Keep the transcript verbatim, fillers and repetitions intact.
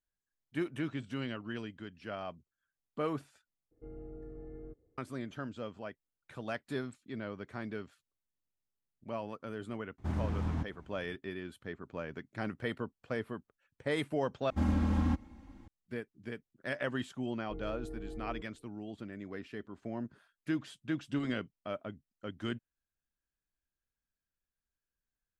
Duke, Duke is doing a really good job, both constantly in terms of like collective, you know, the kind of, well, there's no way to call it a pay for play. It, it is pay for play. The kind of pay for play for pay for play that that every school now does, that is not against the rules in any way, shape, or form. Duke's Duke's doing a a a good